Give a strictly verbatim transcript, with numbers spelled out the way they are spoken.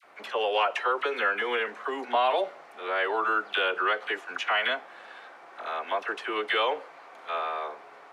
kilowatt turbine. They're a new and improved model that I ordered uh, directly from China uh, a month or two ago. Uh,